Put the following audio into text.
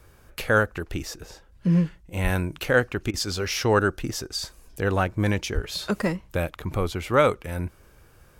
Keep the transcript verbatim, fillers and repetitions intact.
character pieces. Mm-hmm. And character pieces are shorter pieces. They're like miniatures okay. that composers wrote. And